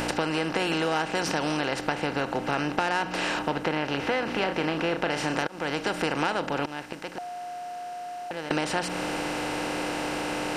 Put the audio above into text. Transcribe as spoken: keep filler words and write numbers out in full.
correspondiente y lo hacen según el espacio que ocupan. Para obtener licencia tienen que presentar un proyecto firmado por un arquitecto de mesas